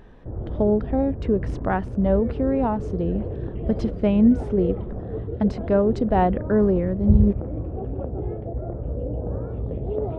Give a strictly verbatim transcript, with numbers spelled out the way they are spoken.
told her to express no curiosity, but to feign sleep, and to go to bed earlier than usual.